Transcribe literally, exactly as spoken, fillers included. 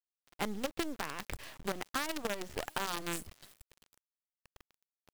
And looking back, when I was um,